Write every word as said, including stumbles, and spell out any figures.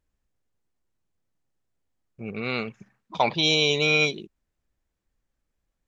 อืมของพี่นี่